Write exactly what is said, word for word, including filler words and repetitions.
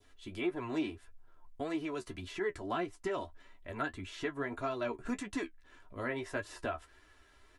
She gave him leave, only he was to be sure to lie still, and not to shiver and call out "hoot toot toot," or any such stuff.